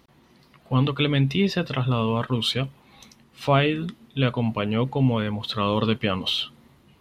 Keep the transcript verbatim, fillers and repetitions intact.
Cuando Clementi se trasladó a Rusia, Field le acompañó como demostrador de pianos.